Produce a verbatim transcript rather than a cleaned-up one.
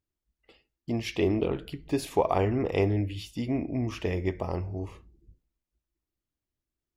In Stendal gibt es vor allem einen wichtigen Umsteigebahnhof.